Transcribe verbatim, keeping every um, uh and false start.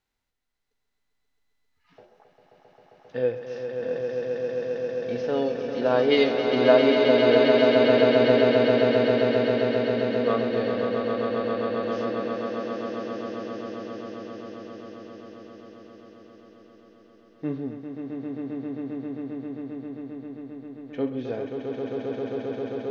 Evet. İnsan o ilahi ilahi çok güzel.